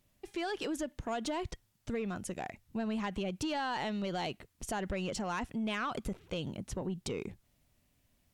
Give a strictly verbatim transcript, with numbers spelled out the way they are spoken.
I feel like it was a project three months ago when we had the idea and we like started bringing it to life. Now it's a thing. It's what we do.